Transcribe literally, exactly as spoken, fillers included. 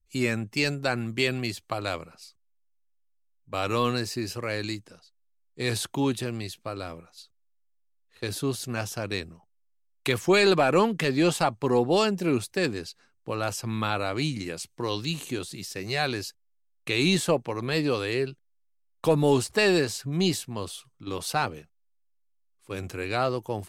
y entiendan bien mis palabras. Varones israelitas, escuchen mis palabras. Jesús Nazareno, que fue el varón que Dios aprobó entre ustedes por las maravillas, prodigios y señales que hizo por medio de él, como ustedes mismos lo saben, fue entregado con